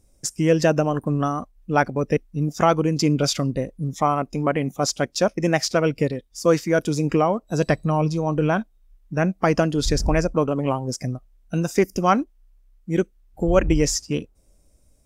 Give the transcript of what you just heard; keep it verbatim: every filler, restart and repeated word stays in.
Scale చేద్దాం అనుకున్నా, లేకపోతే ఇన్ఫ్రా గురించి ఇంట్రెస్ట్ ఉంటే, ఇన్ఫ్రా నథింగ్ బట్ ఇన్ఫ్రాస్ట్రక్చర్, ఇది next level career. So if you are choosing cloud as a technology want to learn, then Python చూస్ చేసుకోండి as a programming language కింద. And the fifth one, మీరు core DSA